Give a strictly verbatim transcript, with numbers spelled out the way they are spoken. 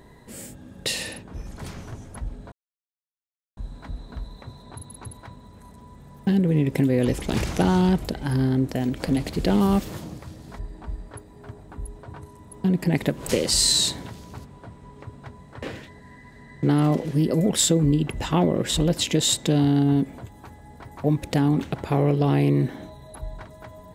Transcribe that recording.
And we need a conveyor lift like that, and then connect it up. And connect up this. Now we also need power, so let's just uh, bump down a power line